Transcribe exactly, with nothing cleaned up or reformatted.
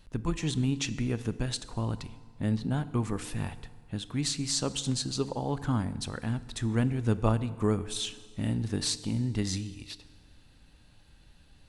The butcher's meat should be of the best quality, and not over-fat, as greasy substances of all kinds are apt to render the body gross and the skin diseased.